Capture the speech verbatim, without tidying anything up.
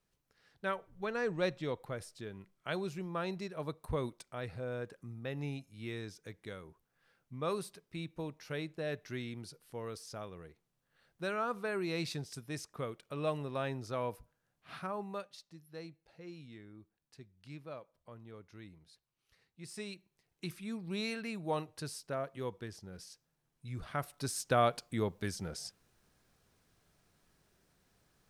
Now, when I read your question, I was reminded of a quote I heard many years ago. Most people trade their dreams for a salary. There are variations to this quote along the lines of, how much did they pay you to give up on your dreams? You see, if you really want to start your business, you have to start your business.